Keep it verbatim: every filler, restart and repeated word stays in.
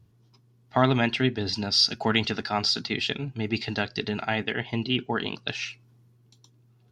Parliamentary business, according to the constitution, may be conducted in either Hindi or English.